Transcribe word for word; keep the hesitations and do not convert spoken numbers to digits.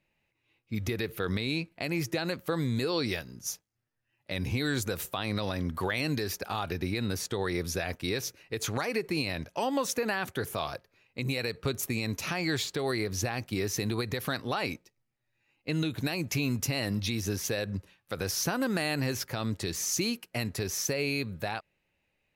He did it for me, and he's done it for millions. And here's the final and grandest oddity in the story of Zacchaeus. It's right at the end, almost an afterthought, and yet it puts the entire story of Zacchaeus into a different light. In Luke nineteen ten, Jesus said, "For the Son of Man has come to seek and to save that